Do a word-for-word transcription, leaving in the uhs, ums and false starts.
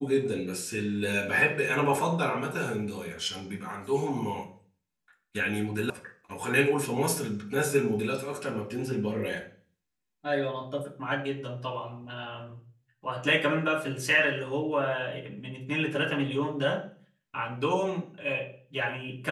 جدا، بس ال... بحب انا بفضل عامه هنداي عشان بيبقى عندهم يعني موديلات أكتر. او خلينا نقول في مصر بتنزل موديلات اكتر ما بتنزل بره يعني. ايوه انا اتفق معاك جدا طبعا. آم، وهتلاقي كمان بقى في السعر اللي هو من اتنين ل تلاتة مليون ده عندهم آه، يعني